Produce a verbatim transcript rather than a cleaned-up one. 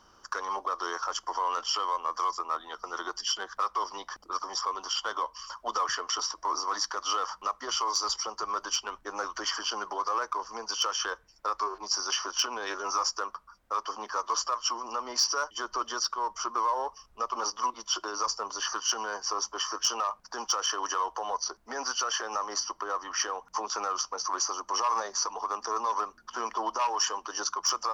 nie mogła dojechać, powalone drzewo na drodze na liniach energetycznych. Ratownik ratownictwa medycznego udał się przez te zwaliska drzew na pieszo ze sprzętem medycznym, jednak do tej Świerczyny było daleko. W międzyczasie ratownicy ze Świerczyny, jeden zastęp ratownika dostarczył na miejsce, gdzie to dziecko przebywało, natomiast drugi zastęp ze Świerczyny, C S P Świerczyna, w tym czasie udzielał pomocy. W międzyczasie na miejscu pojawił się funkcjonariusz z Państwowej Straży Pożarnej z samochodem terenowym, którym to udało się to dziecko przetransferować